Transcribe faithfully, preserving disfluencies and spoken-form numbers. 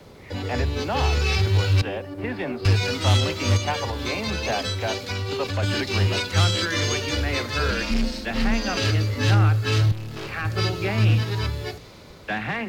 And it's not, Mister Bush said, his insistence on linking a capital gains tax cut to the budget agreement. Contrary to what you may have heard, the hang-up is not capital gains. The hang